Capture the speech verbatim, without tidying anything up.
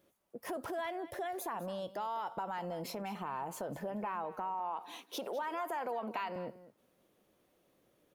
คือเพื่อนเพื่อนสามีก็ประมาณนึงใช่ไหมคะส่วนเพื่อนเราก็คิดว่าน่าจะรวมกัน